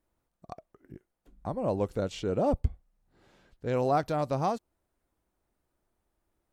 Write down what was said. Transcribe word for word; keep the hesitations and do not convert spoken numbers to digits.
I'm going to look that shit up. They had a lockdown at the hospital.